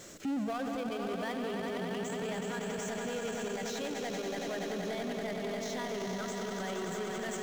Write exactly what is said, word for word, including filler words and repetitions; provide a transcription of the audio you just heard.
Più volte nelle varie interviste ha fatto sapere che la scelta della quattrogenica di lasciare il nostro paese